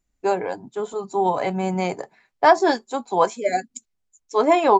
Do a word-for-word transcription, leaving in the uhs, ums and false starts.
个人就是做 M and A 的，但是就昨天昨天有